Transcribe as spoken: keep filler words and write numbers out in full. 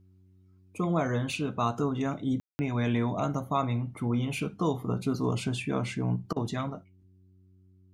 中外人士把豆浆一并列为刘安的发明，主因是豆腐的制作是需要使用豆浆的。